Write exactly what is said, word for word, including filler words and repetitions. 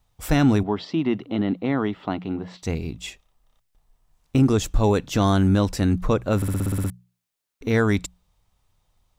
family were seated in an eyrie flanking the stage. English poet John Milton put a eyrie